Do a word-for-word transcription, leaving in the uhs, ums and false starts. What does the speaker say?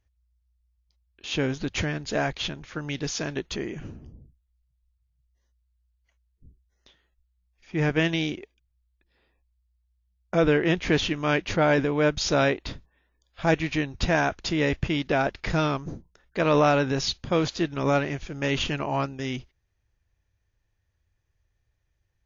shows the transaction for me to send it to you. If you have any other interest, you might try the website hydrogen tap dot com. Got a lot of this posted and a lot of information on the